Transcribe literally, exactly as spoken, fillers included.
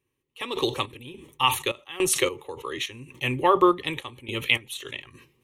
Chemical Company, Afca Ansco Corporation, and Warburg and Company of Amsterdam.